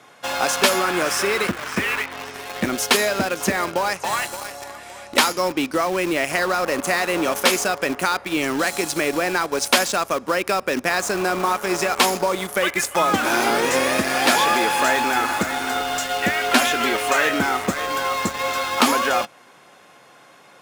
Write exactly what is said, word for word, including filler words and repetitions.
I still run your city, and I'm still out of town, boy. Y'all gon' be growing your hair out and tatting your face up and copying records made when I was fresh off a breakup and passing them off as your own, boy, you fake as fuck. Oh, yeah. Y'all should be afraid now. Y'all should be afraid now. I'ma drop